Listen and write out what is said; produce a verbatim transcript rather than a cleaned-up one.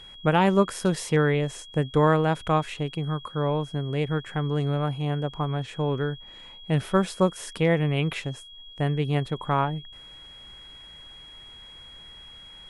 But I looked so serious that Dora left off shaking her curls and laid her trembling little hand upon my shoulder, and first looked scared and anxious, then began to cry.